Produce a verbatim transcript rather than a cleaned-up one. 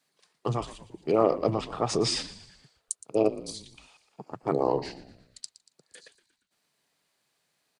einfach, ja, einfach krass ist. Äh, keine Ahnung.